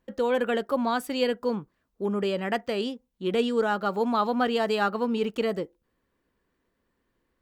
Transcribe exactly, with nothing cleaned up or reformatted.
தோழர்களுக்கும் ஆசிரியருக்கும் உன்னுடைய நடத்தை இடையூறாகவும் அவமரியாதையாகவும் இருக்கிறது.